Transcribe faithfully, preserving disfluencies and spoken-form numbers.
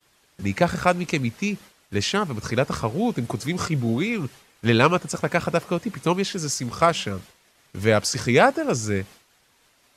אני אקח אחד מכם איתי לשם, ובתחילת החרות הם כותבים חיבורים, ללמה אתה צריך לקחת דווקא אותי, פתאום יש איזו שמחה שם. והפסיכיאטר הזה,